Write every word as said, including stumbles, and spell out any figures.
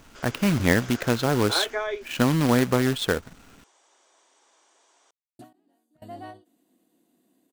I came here because I was shown the way by your servant.